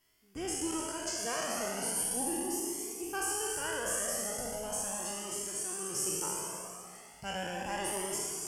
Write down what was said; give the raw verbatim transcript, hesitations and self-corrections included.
desburocratizar os serviços públicos e facilitar o acesso da população à administração municipal. Para, para os